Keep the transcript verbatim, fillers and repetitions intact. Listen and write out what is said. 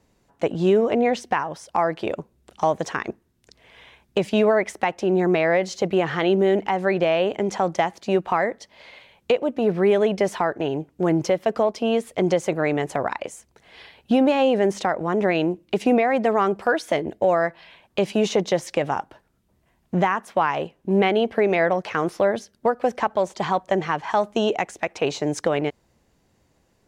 that you and your spouse argue all the time. If you were expecting your marriage to be a honeymoon every day until death do you part, it would be really disheartening when difficulties and disagreements arise. You may even start wondering if you married the wrong person or if you should just give up. That's why many premarital counselors work with couples to help them have healthy expectations going in.